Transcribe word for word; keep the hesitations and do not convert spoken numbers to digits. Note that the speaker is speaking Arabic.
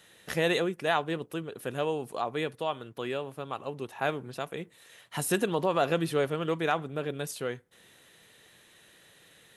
خيالي قوي تلاقي عربيه بتطير في الهواء وعربيه بتقع من طياره فاهم على الارض وتحارب مش عارف ايه. حسيت الموضوع بقى غبي شويه فاهم اللي هو بيلعب بدماغ الناس شويه.